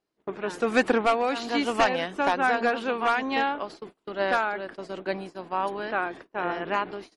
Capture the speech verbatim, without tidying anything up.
po prostu wytrwałości, zaangażowania, serca, tak, zaangażowania tych osób, które, tak. które to zorganizowały, tak, tak. radość